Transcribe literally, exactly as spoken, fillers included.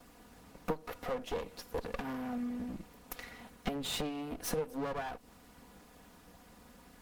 book project that, um, and she sort of low out